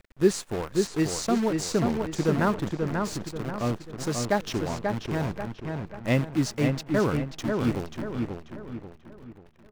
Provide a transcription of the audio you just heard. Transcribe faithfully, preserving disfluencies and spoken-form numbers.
This forest this is somewhat is similar to the mountain to the mountains of Saskatchewan, Canada, and is a terror to evil.